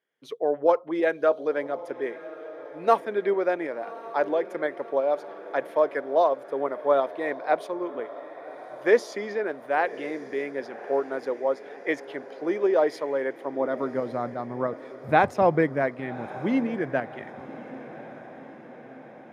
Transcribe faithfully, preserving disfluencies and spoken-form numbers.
or what we end up living up to be. Nothing to do with any of that. I'd like to make the playoffs. I'd fucking love to win a playoff game. Absolutely. This season and that game being as important as it was is completely isolated from whatever goes on down the road. That's how big that game was. We needed that game.